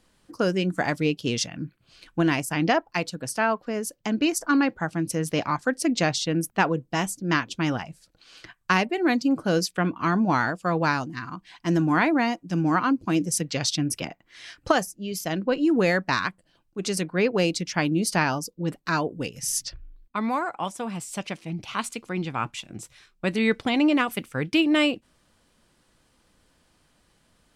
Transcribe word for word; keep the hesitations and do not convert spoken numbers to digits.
clothing for every occasion. When I signed up, I took a style quiz, and based on my preferences, they offered suggestions that would best match my life. I've been renting clothes from Armoire for a while now, and the more I rent, the more on point the suggestions get. Plus, you send what you wear back, which is a great way to try new styles without waste. Armoire also has such a fantastic range of options. Whether you're planning an outfit for a date night